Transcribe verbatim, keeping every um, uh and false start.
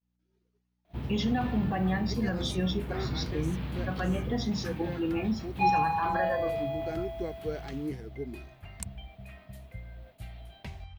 És un acompanyant silenciós i persistent que penetra sense compliments fins a la cambra de dormir.